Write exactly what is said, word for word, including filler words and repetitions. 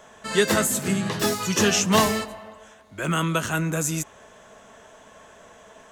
یه تصویر تو چشما به من بخند عزیز.